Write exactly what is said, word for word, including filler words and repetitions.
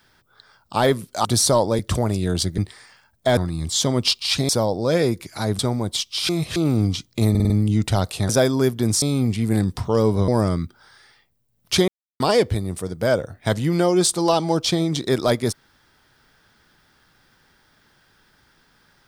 I've to Salt Lake twenty years ago. And so much change. Salt Lake, I have so much change in Utah, Kansas. I lived in change, even in Provo, Forum. Change, in my opinion, for the better. Have you noticed a lot more change? It like it's